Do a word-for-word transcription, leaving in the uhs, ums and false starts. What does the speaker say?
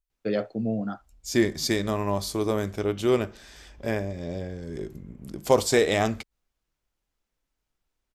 li accomuna. Sì, sì, no, no, no, assolutamente ragione. Eh, forse è anche